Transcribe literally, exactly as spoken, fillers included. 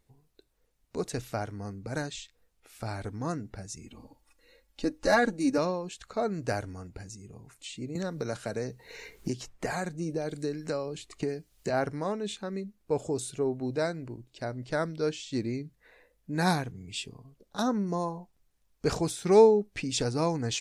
بت فرمان برش فرمان پذیرفت، که دردی داشت کان درمان پذیرفت. شیرین هم بالاخره یک دردی در دل داشت که درمانش همین با خسرو بودن بود. کم کم داشت شیرین نرم می شد، اما به خسرو پیش از آنش